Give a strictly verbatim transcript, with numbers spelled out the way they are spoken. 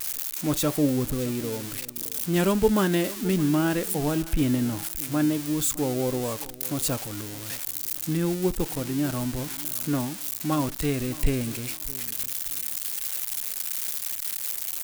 mochako wuotho ei rombe. Nyarombo mane min mare owal pieneno mane Guswa wuorwako nochako luwe. Ne owuotho kod nyarombo no ma otere tenge.